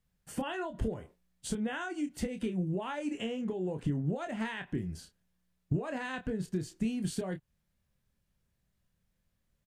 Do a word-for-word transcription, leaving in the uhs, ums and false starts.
Final point. So now you take a wide-angle look here. What happens? What happens to Steve Sarkisian?